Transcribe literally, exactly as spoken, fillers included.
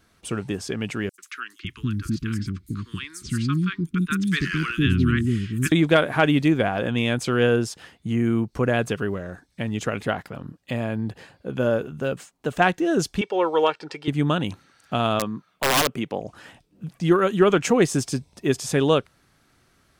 sort of this imagery of turning people into stacks of coins or something, but that's basically what it is, right? So you've got, how do you do that? And the answer is you put ads everywhere and you try to track them. And the the the fact is, people are reluctant to give you money. Um, a lot of people. Your your other choice is to is to say, look,